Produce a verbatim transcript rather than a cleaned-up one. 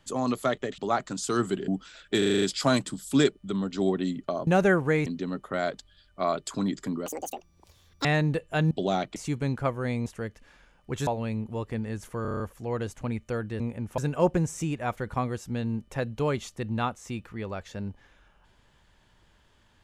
on the fact that Black conservative is trying to flip the majority uh, another race in Democrat uh, twentieth congressional district. And a Black you've been covering district, which is following Wilkin, is for Florida's twenty-third district. It was an open seat after Congressman Ted Deutsch did not seek re-election.